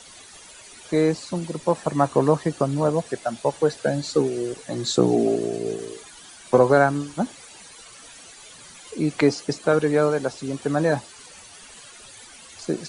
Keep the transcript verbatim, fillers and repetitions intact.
que es un grupo farmacológico nuevo que tampoco está en su en su programa y que está abreviado de la siguiente manera. Se,